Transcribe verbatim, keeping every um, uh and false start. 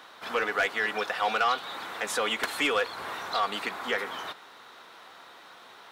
literally right here, even with the helmet on, and so you could feel it. Um, you could, yeah.